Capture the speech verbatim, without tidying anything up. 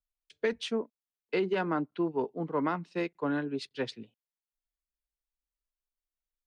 Despecho, ella mantuvo un romance con Elvis Presley.